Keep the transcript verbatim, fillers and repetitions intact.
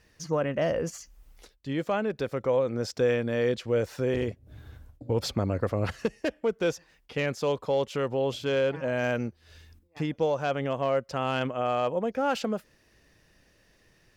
is what it is. Do you find it difficult in this day and age with the, whoops, my microphone, with this cancel culture bullshit yeah. and yeah. people having a hard time of, oh my gosh, I'm a